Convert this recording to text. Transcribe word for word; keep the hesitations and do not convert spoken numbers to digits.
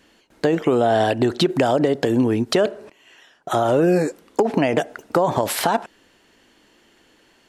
tức là được giúp đỡ để tự nguyện chết. Ở Úc này đó có hợp pháp